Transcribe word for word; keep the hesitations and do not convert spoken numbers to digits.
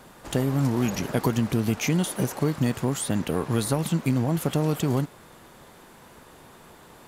Taiwan region, according to the China's Earthquake Network Center, resulting in one fatality when